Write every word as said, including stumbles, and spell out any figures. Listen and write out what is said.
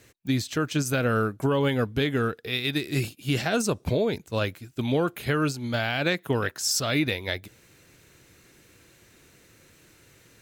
these churches that are growing or bigger, it, it, he has a point. Like, the more charismatic or exciting, I